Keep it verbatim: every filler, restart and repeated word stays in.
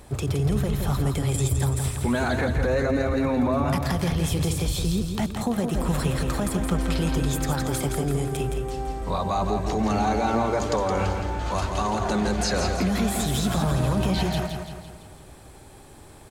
De nouvelles formes de résistance. À travers les yeux de sa fille, Pat Pro va découvrir trois époques clés de l'histoire de sa communauté. Le récit vibrant et engagé du